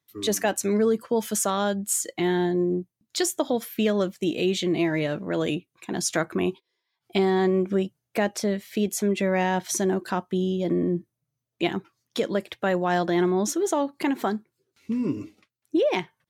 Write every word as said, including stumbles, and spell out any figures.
just got some really cool facades, and just the whole feel of the Asian area really kind of struck me. And we got to feed some giraffes and okapi and, yeah, get licked by wild animals. It was all kind of fun. Hmm. Yeah.